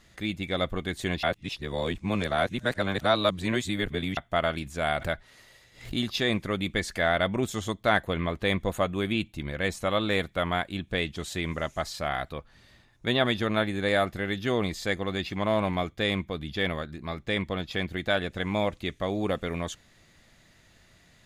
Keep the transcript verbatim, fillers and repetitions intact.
Critica la protezione di voi, monelà di Pescara dalla bsinoisi verbelivia paralizzata. Il centro di Pescara, Abruzzo sott'acqua, il maltempo fa due vittime, resta l'allerta ma il peggio sembra passato. Veniamo ai giornali delle altre regioni. Il Secolo diciannove, maltempo di Genova, maltempo nel centro Italia, tre morti e paura per uno